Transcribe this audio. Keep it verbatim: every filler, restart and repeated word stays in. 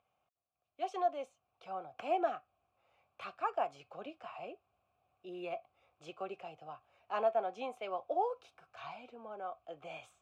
吉野です。今日のテーマ、たかが自己理解？いいえ、自己理解とはあなたの人生を大きく変えるものです。